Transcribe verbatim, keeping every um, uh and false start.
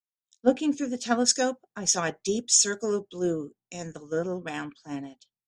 Looking through the telescope, I saw a deep circle of blue and the little round planet.